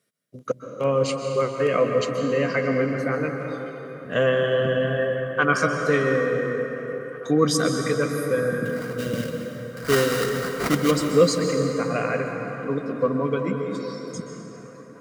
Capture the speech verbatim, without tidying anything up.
ممكن آه شوية أو باشوف اللي هي حاجة مهمة فعلًا. آآ أنا خدت course قبل كده في في C++ أكيد أنت ع عارف لغة البرمجة دي.